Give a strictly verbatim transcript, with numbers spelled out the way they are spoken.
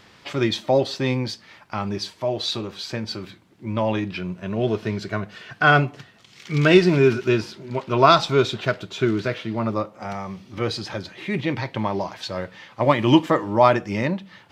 for these false things, um, this false sort of sense of knowledge and, and all the things that come in. Um, amazingly, there's, there's the last verse of chapter two is actually one of the um, verses has a huge impact on my life. So I want you to look for it right at the end.